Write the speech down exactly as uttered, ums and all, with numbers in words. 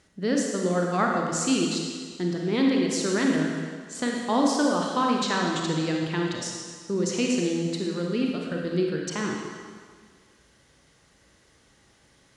This the Lord of Arba besieged, and demanding its surrender, sent also a haughty challenge to the young countess, who was hastening to the relief of her beleaguered town.